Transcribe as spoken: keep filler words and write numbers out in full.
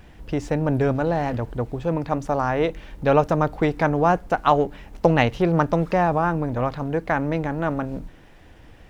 พรีเซนต์เหมือนเดิมนั่นแหละเดี๋ยวเดี๋ยวกูช่วยมึงทำสไลด์เดี๋ยวเราจะมาคุยกันว่าจะเอาตรงไหนที่มันต้องแก้บ้างมึงเดี๋ยวเราทำด้วยกันไม่งั้นน่ะมัน